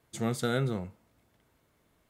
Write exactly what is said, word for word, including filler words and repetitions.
runs to the end zone.